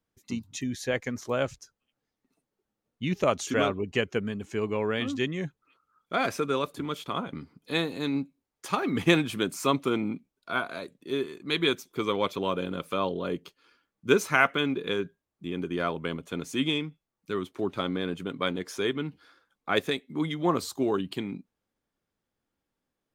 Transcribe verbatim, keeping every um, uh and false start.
fifty-two seconds left. You thought Stroud would get them into field goal range, didn't you? I said they left too much time. And, and time management, something, I, it, maybe it's because I watch a lot of N F L. Like, this happened at the end of the Alabama-Tennessee game. There was poor time management by Nick Saban. I think, well, you want to score, you can